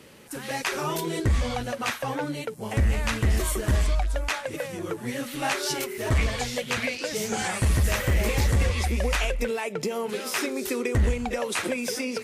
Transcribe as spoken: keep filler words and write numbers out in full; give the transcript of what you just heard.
To back calling, blowing up my phone, it won't make me answer. If you a real fly chick, that let a nigga hit, then I'll be back. Nowadays people acting like dummies. See me through their windows, please.